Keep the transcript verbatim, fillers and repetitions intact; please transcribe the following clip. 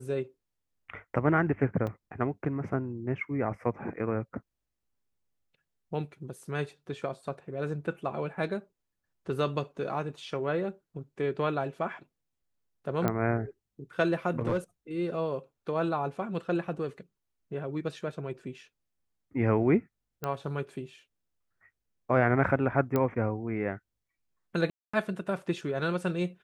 ازاي؟ طب انا عندي فكرة، احنا ممكن مثلا نشوي على السطح، ايه رأيك؟ ممكن، بس ماشي تشوي على السطح يبقى لازم تطلع اول حاجه، تظبط قعده الشوايه وتولع الفحم. تمام. تمام. وتخلي حد بس بس ايه اه تولع على الفحم وتخلي حد واقف جنبه يهويه بس شويه عشان ما يطفيش. يهوي. اه عشان ما يطفيش. اه يعني انا اخلي حد يقف يهوي يعني. انا عارف انت تعرف تشوي، يعني انا مثلا ايه